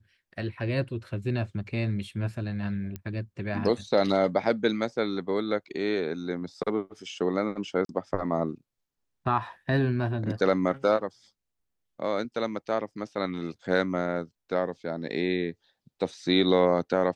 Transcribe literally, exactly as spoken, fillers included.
الحاجات وتخزنها في مكان، مش مثلا يعني الحاجات تبيعها. بص انا بحب المثل اللي بيقول لك ايه، اللي مش صابر في الشغلانه مش هيصبح فيها معلم. صح، حلو المثل ده. انت لما تعرف اه انت لما تعرف مثلا الخامه، تعرف يعني ايه التفصيله، تعرف